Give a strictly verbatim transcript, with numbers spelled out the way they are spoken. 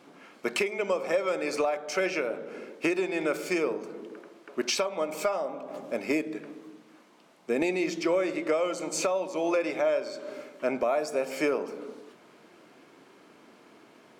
The kingdom of heaven is like treasure hidden in a field, which someone found and hid. Then in his joy he goes and sells all that he has and buys that field.